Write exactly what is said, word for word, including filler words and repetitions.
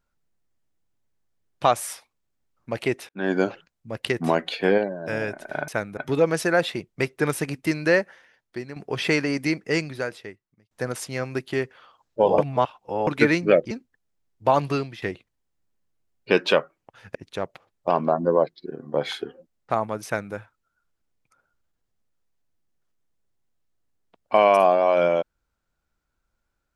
Pas. Maket. Neydi? Maket. Evet. Maket. Sende. Bu da mesela şey. McDonald's'a gittiğinde benim o şeyle yediğim en güzel şey. McDonald's'ın yanındaki o, Kola. ma o Çok güzel. burgerin bandığım bir şey. Ketçap. Ketçap. Tamam ben de başlıyorum. Başlıyorum. Tamam hadi sen de. Aa,